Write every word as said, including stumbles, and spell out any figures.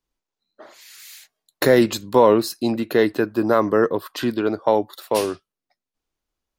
Caged balls indicated the number of children hoped for.